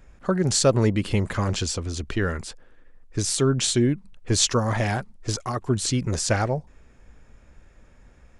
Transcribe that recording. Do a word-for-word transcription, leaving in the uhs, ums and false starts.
Hargan suddenly became conscious of his appearance. His serge suit, his straw hat, his awkward seat in the saddle.